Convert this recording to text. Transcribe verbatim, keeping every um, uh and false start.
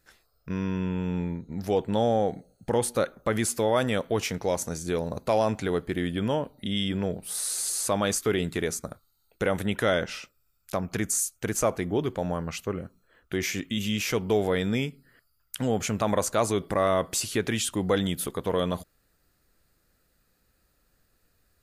Вот, но просто повествование очень классно сделано, талантливо переведено, и, ну, сама история интересная. Прям вникаешь. Там тридцатые годы, по-моему, что ли? То есть еще до войны. Ну, в общем, там рассказывают про психиатрическую больницу, которая находится